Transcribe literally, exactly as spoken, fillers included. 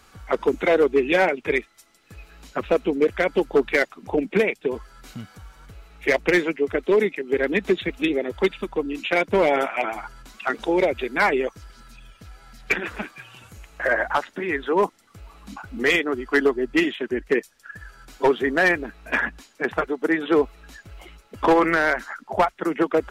al contrario degli altri, ha fatto un mercato co- che ha completo, mm. che ha preso giocatori che veramente servivano. Questo è cominciato a, a, ancora a gennaio. eh, ha speso meno di quello che dice, perché Osimhen è stato preso con eh, quattro giocatori